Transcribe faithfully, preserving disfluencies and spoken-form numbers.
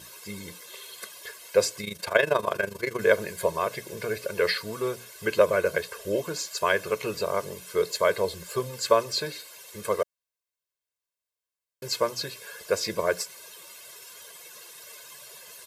die, dass die Teilnahme an einem regulären Informatikunterricht an der Schule mittlerweile recht hoch ist. Zwei Drittel sagen für zweitausendfünfundzwanzig im Vergleich zu zweitausendzweiundzwanzig, dass sie bereits